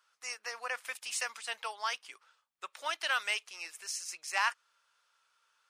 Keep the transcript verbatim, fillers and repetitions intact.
They, they, what if fifty-seven percent don't like you? The point that I'm making is this is exact.